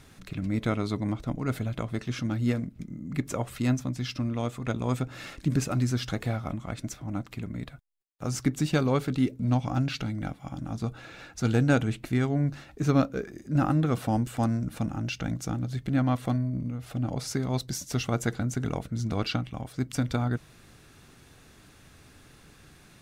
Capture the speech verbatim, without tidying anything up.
Kilometer oder so gemacht haben oder vielleicht auch wirklich schon mal hier, gibt es auch vierundzwanzig-Stunden-Läufe oder Läufe, die bis an diese Strecke heranreichen, zweihundert Kilometer. Also es gibt sicher Läufe, die noch anstrengender waren. Also so Länderdurchquerung ist aber eine andere Form von, von anstrengend sein. Also ich bin ja mal von, von der Ostsee aus bis zur Schweizer Grenze gelaufen, diesen Deutschlandlauf, siebzehn Tage.